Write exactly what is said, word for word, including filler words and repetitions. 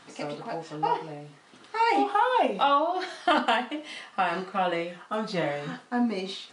So they're both lovely. Hi. Oh, hi. Oh, hi. Hi, I'm Carly. I'm Jerry. I'm Mish.